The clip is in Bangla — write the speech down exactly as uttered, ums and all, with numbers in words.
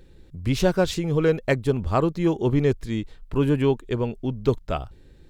বিশাখা সিং হলেন একজন ভারতীয় অভিনেত্রী, প্রযোজক এবং উদ্যোক্তা।